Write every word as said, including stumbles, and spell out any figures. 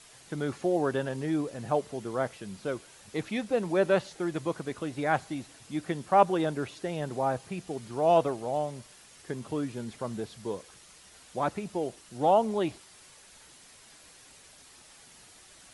to move forward in a new and helpful direction. So if you've been with us through the book of Ecclesiastes, you can probably understand why people draw the wrong conclusions from this book. Why people wrongly